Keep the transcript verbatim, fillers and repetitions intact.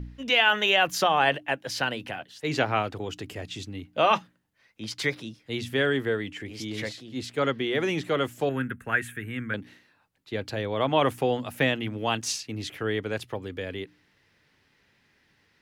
down the outside at the sunny coast. He's a hard horse to catch, isn't he? Oh, he's tricky. He's very, very tricky. He's, he's tricky. He's got to be, everything's got to fall into place for him. And gee, I'll tell you what, I might have fallen, I found him once in his career, but that's probably about it.